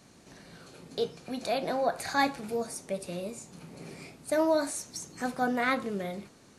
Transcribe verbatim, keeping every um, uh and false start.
It, we don't know what type of wasp it is. Some wasps have gone abdomen.